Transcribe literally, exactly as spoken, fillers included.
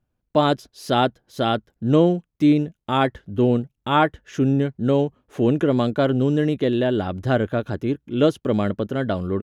पांच सात सात णव तीन आठ दोन आठ शुन्य णव फोन क्रमांकार नोंदणी केल्ल्या लाभधारका खातीर लस प्रमाणपत्रां डावनलोड